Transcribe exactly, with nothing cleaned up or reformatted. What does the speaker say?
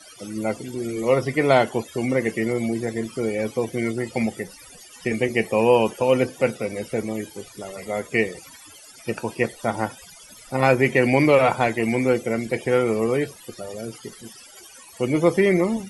La, ahora sí que la costumbre que tiene mucha gente de Estados Unidos es como que sienten que todo todo les pertenece, ¿no? Y pues la verdad que, que pues que, ajá. Así que el mundo, ajá, que el mundo literalmente gira alrededor de ellos, pues la verdad es que pues, pues no es así, ¿no?